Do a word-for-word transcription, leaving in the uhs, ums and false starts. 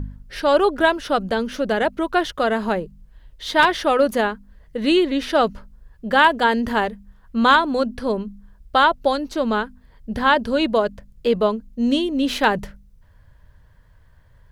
স্বরগ্রাম শব্দাংশ দ্বারা প্রকাশ করা হয়, সা ষড়জা, রি ঋষভ, গা গান্ধার, মা মধ্যম, পা পঞ্চমা, ধা ধৈবত এবং নি নিষাধ।